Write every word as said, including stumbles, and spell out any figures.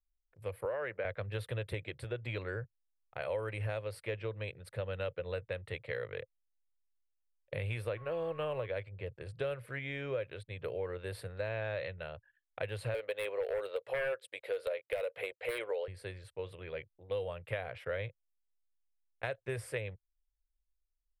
the Ferrari back, I'm just going to take it to the dealer. I already have a scheduled maintenance coming up and let them take care of it. And he's like, no, no, like I can get this done for you. I just need to order this and that. And uh, I just haven't been able to order the parts because I got to pay payroll. He says he's supposedly like low on cash, right? At this same